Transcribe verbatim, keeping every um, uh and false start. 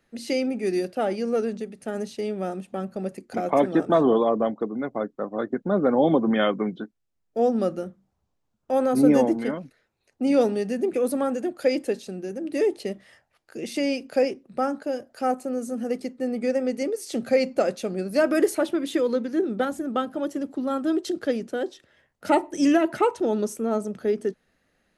Bir şeyimi görüyor. Ta yıllar önce bir tane şeyim varmış. Bankamatik kartım Fark etmez varmış. bu arada, adam kadın ne fark eder, fark etmez. Yani olmadı mı yardımcı? Olmadı. Ondan sonra Niye dedi ki olmuyor? niye olmuyor? Dedim ki o zaman dedim kayıt açın dedim. Diyor ki "K- şey kay banka kartınızın hareketlerini göremediğimiz için kayıt da açamıyoruz." Ya böyle saçma bir şey olabilir mi? Ben senin bankamatini kullandığım için kayıt aç. Kart illa kart mı olması lazım kayıt aç?